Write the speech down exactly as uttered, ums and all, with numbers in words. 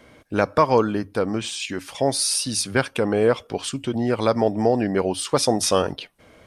La parole est à Monsieur Francis Vercamer, pour soutenir l'amendement numéro soixante-cinq.